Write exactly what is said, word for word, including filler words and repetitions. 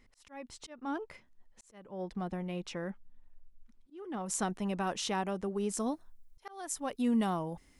"Striped Chipmunk," said Old Mother Nature, "you know something about Shadow the Weasel. Tell us what you know."